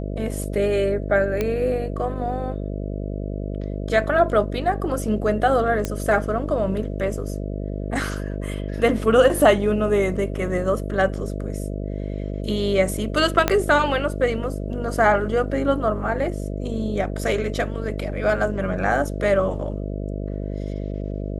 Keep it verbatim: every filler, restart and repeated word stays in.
Este, pagué como, ya con la propina, como cincuenta dólares, o sea, fueron como mil pesos. Del puro desayuno de, de que de dos platos, pues. Y así, pues los pancakes estaban buenos, pedimos, o sea, yo pedí los normales y ya, pues ahí le echamos de que arriba las mermeladas, pero